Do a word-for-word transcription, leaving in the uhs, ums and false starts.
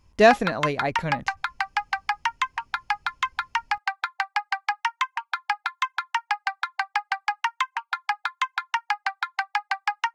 Definitely I couldn't.